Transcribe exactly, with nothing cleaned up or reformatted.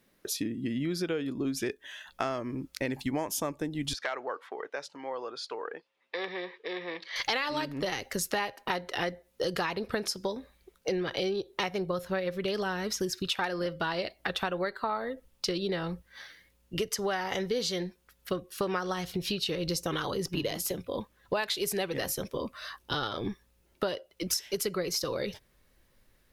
You, you use it or you lose it. Um, and if you want something, you just got to work for it. That's the moral of the story. Mm-hmm, mm-hmm. And I like mm-hmm. that because that I, I, a guiding principle in my, in, I think both of our everyday lives, at least we try to live by it. I try to work hard to, you know, get to where I envision for, for my life and future. It just don't always be that simple. Well, actually, it's never yeah. that simple. Um, but it's it's a great story.